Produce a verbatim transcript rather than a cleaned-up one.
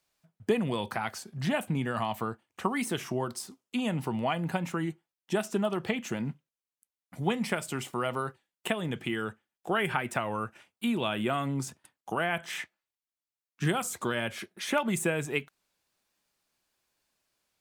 Ben Wilcox, Jeff Niederhofer, Teresa Schwartz, Ian from Wine Country, Just Another Patron, Winchester's Forever, Kelly Napier, Gray Hightower, Eli Youngs, Gratch, Just Scratch, Shelby Says It